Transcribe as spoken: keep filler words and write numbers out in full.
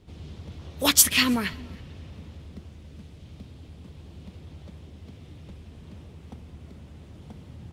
Watch the camera.